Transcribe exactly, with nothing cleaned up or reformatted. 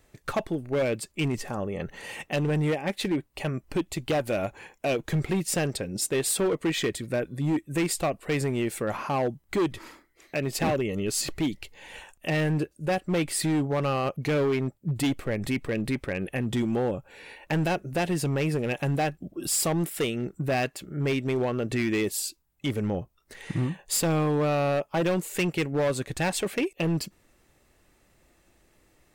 a couple of words in Italian, and when you actually can put together a complete sentence, they're so appreciative that you, they start praising you for how good an Italian you speak, and that makes you want to go in deeper and deeper and deeper and, and do more, and that that is amazing, and, and that was something that made me want to do this even more. Mm-hmm. So uh, I don't think it was a catastrophe, and